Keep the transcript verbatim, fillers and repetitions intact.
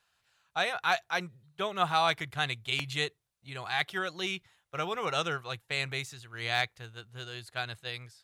I I I don't know how I could kind of gauge it, you know, accurately, but I wonder what other like fan bases react to the, to those kind of things.